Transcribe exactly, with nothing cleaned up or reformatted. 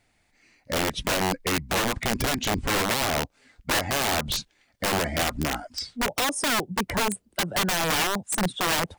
And it's been a bone of contention for a while, the haves and the have-nots. Well, also because of N I L since July